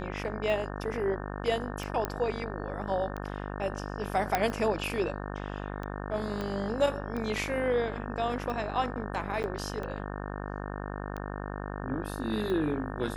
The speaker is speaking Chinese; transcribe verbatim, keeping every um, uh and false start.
身边，就是边跳脱衣舞，然后哎，反正反正挺有趣的。嗯，那你是刚刚说还有哦，你打啥游戏嘞？游戏我